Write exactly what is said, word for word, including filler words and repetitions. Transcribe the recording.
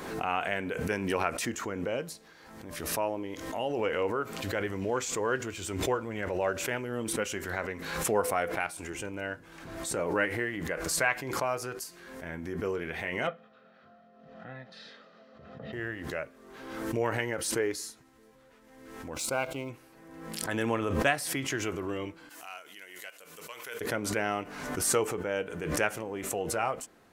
uh, and then you'll have two twin beds. And if you'll follow me all the way over, you've got even more storage, which is important when you have a large family room, especially if you're having four or five passengers in there. So right here, you've got the stacking closets and the ability to hang up. All right. Here, you've got more hang up space, more stacking. And then one of the best features of the room, uh, you know, you've got the, the bunk bed that comes down, the sofa bed that definitely folds out.